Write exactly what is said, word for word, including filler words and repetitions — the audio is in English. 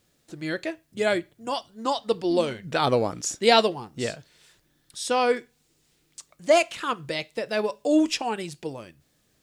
America. You know, not not the balloon. The other ones. The other ones. Yeah. So that come back that they were all Chinese balloon.